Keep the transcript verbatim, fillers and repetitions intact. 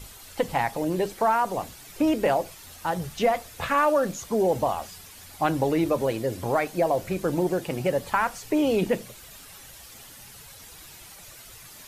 to tackling this problem. He built a jet-powered school bus. Unbelievably, this bright yellow peeper mover can hit a top speed